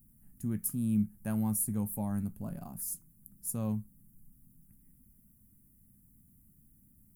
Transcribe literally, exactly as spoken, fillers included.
to a team that wants to go far in the playoffs. So